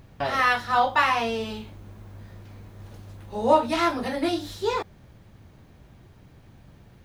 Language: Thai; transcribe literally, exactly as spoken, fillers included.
พาเขาไปโหยากเหมือนกันนะเนี่ยเฮี้ย